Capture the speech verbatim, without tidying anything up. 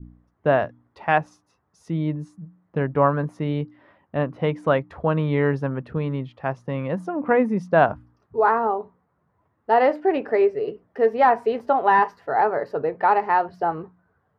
that test seeds, their dormancy, and it takes like twenty years in between each testing. It's some crazy stuff. Wow. That is pretty crazy. Because, yeah, seeds don't last forever, so they've got to have some